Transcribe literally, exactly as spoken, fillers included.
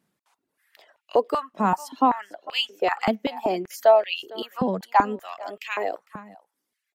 O gwmpas hon weithiau erbyn hyn stori i fod ganddo yn cael.